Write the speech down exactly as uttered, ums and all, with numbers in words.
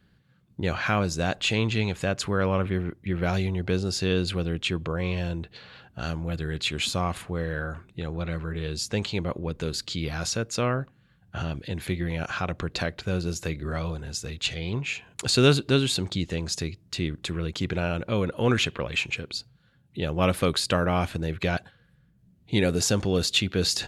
you know, how is that changing? If that's where a lot of your, your value in your business is, whether it's your brand, um, whether it's your software, you know, whatever it is, thinking about what those key assets are, um, and figuring out how to protect those as they grow and as they change. So those, those are some key things to, to, to really keep an eye on. Oh, and ownership relationships. You know, a lot of folks start off and they've got, you know, the simplest, cheapest